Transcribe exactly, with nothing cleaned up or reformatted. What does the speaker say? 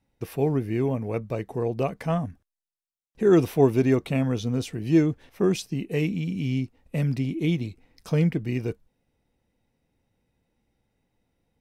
the full review on web bike world dot com. Here are the four video cameras in this review. First, the A E E M D eighty, claimed to be the